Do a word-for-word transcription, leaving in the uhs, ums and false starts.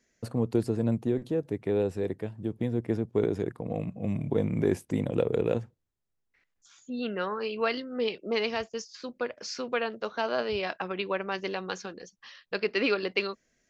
Como tú estás en Antioquia, te queda cerca. Yo pienso que ese puede ser como un, un buen destino, la verdad. Sí, ¿no? Igual me, me dejaste súper, súper antojada de a- averiguar más del Amazonas. Lo que te digo, le tengo